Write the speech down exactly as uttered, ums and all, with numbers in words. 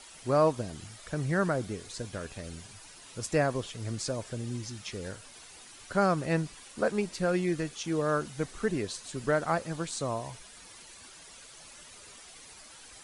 "Well, then, come here, my dear," said D'Artagnan, establishing himself in an easy chair. "Come, and let me tell you that you are the prettiest soubrette I ever saw."